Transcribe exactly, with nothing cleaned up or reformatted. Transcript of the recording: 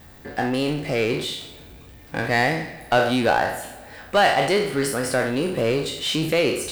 a meme page, okay, of you guys. But I did recently start a new page, She Fades.